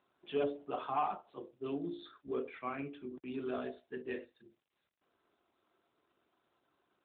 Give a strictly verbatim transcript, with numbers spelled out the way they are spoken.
just the hearts of those who are trying to realize their destiny.